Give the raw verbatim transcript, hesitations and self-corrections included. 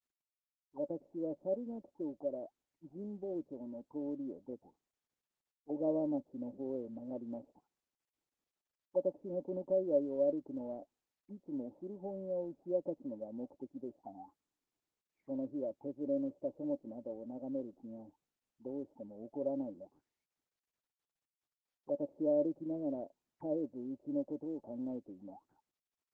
私は猿垣町から神保町の通りを出て、小川町の方へ曲がりました。私がこの界隈を歩くのは、いつも古本屋を冷やかすのが目的でしたが、その日は手ずれのした書物などを眺める気がどうしても起こらないのです。私は歩きながら絶えずうちのことを考えていました。